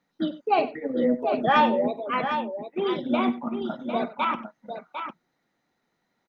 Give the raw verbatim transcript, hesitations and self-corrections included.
He said to the driver that he left the duck, the duck